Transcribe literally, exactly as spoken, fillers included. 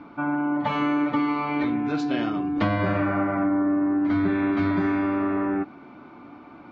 Bring this down.